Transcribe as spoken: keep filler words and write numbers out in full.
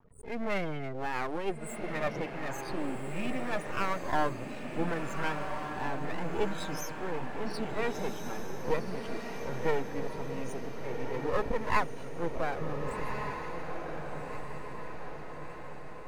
Amen. Now, where's the scripture that's taking us to? Leading us out of Women's Month um, and into spring, into Heritage Month. Definitely a very beautiful music and prayer. We open up with uh,